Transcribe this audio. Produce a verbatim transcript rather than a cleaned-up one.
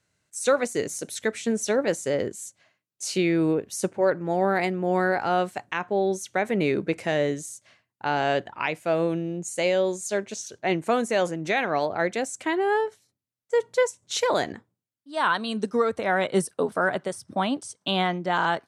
services, subscription services, to support more and more of Apple's revenue, because uh, iPhone sales are just, and phone sales in general are just kind of, they're just chilling. Yeah, I mean, the growth era is over at this point, and uh,